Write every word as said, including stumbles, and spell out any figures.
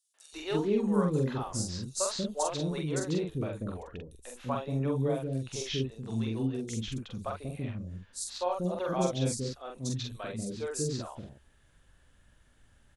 The ill humor of the commons thus wantonly irritated by the court, and finding no gratification in the legal impeachment of Buckingham, sought other objects on which it might exert itself.